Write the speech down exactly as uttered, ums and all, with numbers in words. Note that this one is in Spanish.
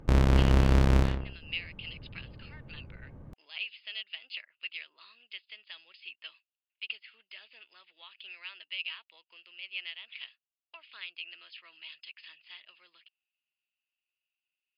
I'm an American Express card member. Life's an adventure with your long-distance amorcito. Because who doesn't love walking around the Big Apple con tu media naranja? Or finding the most romantic sunset overlooking...